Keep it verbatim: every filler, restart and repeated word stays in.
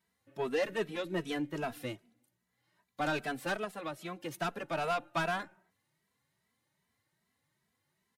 poder de Dios mediante la fe, para alcanzar la salvación que está preparada para